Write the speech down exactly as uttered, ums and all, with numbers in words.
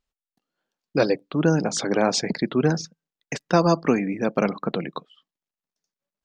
La lectura de las Sagradas Escrituras estaba prohibida para los católicos.